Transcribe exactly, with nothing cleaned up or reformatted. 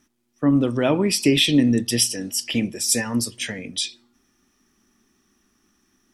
From the railway station in the distance came the sounds of trains.